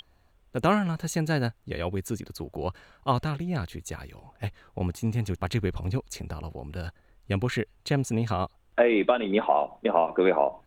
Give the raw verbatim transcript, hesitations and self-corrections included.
那当然了，他现在呢也要为自己的祖国澳大利亚去加油。哎，我们今天就把这位朋友请到了我们的演播室。 James 你好。哎，巴里你好，你好，各位好。